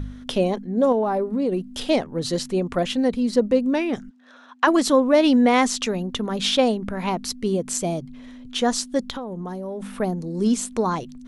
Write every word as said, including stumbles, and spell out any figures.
Can't, no, I really can't resist the impression that he's a big man. I was already mastering, to my shame perhaps be it said, just the tone my old friend least liked.